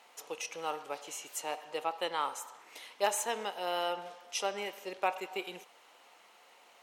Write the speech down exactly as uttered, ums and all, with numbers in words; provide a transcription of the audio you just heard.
rozpočtu na rok dva tisíce devatenáct. Já jsem členy tripartity